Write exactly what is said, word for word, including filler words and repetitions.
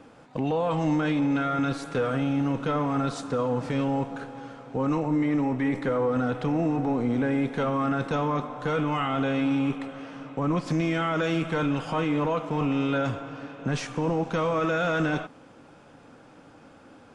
اللهم إنا نستعينك ونستغفرك ونؤمن بك ونتوب إليك ونتوكل عليك ونثني عليك الخير كله نشكرك ولا نكفرك